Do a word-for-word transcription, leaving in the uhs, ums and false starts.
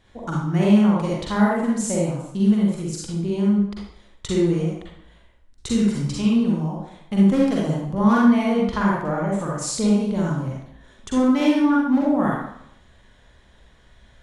A man will get tired of himself, even if he's condemned to it, to continual, and think of that blonde-netted typewriter for a steady diet. To a man like Moore,